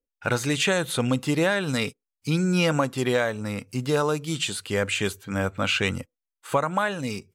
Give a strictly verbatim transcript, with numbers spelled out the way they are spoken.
различаются материальные и нематериальные идеологические общественные отношения. Формальные